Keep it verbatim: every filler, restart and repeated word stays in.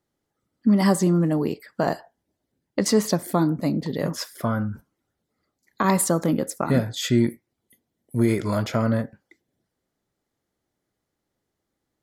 I mean, it hasn't even been a week, but it's just a fun thing to do. It's fun. I still think it's fun. Yeah, she, we ate lunch on it.